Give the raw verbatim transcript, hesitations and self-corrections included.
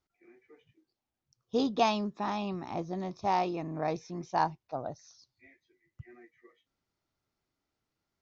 He gained fame as an Italian racing cyclist.